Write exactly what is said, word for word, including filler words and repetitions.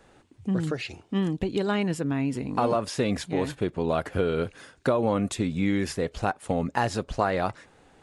mm. refreshing. Mm. But Elaine is amazing. I love seeing sports yeah. people like her go on to use their platform as a player